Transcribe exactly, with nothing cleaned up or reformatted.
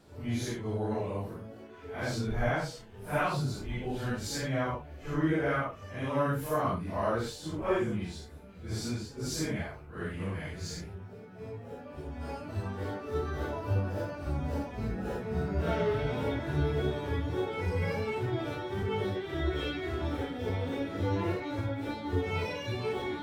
music the world over. As in the past, thousands of people turn to sing out, to read about, and learn from the artists who play the music. This is the Sing Out Radio Magazine.